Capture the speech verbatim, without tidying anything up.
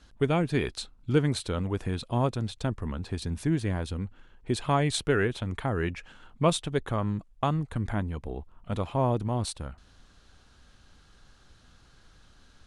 Without it, Livingstone, with his ardent temperament, his enthusiasm, his high spirit and courage, must have become uncompanionable and a hard master.